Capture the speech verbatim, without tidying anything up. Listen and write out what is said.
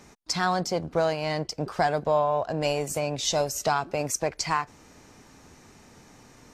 Talented, brilliant, incredible, amazing, show-stopping, spectacular.